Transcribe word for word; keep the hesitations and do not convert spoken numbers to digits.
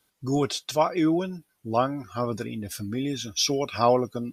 Goed twa iuwen lang hawwe der yn de famyljes in soad houliken